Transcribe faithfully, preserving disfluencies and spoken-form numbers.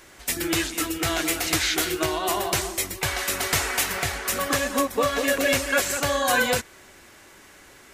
Между нами тишина, мы губами прикасаем.